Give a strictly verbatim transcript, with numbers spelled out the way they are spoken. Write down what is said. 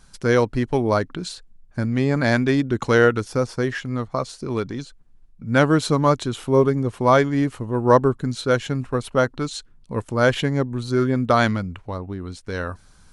Stale people liked us, and me and Andy declared a cessation of hostilities, never so much as floating the flyleaf of a rubber concession prospectus or flashing a Brazilian diamond while we was there.